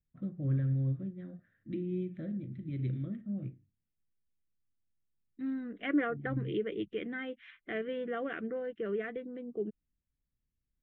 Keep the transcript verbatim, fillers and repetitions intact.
Cơ hội là ngồi với nhau đi tới những cái địa điểm mới thôi. Ừ, em là Ừ. đồng ý với ý kiến này, tại vì lâu lắm rồi kiểu gia đình mình cũng